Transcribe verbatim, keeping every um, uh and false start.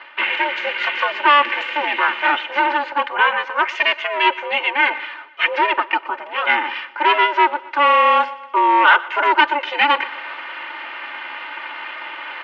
시청자가 됐습니다. 김진우 선수가 돌아오면서 확실히 팀 내 분위기는 완전히 바뀌었거든요. 네. 그러면서부터 어, 앞으로가 좀 기대가